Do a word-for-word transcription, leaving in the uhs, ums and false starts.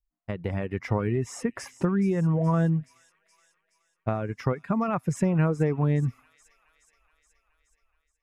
Head-to-head, Detroit is six three and one. Uh, Detroit coming off a San Jose win.